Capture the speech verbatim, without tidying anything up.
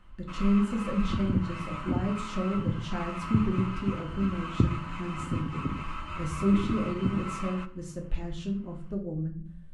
The chances and changes of life show the transferability of emotion constantly, associating itself with the passion of the woman